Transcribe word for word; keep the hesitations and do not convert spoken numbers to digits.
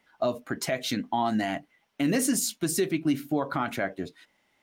of protection on that. And this is specifically for contractors.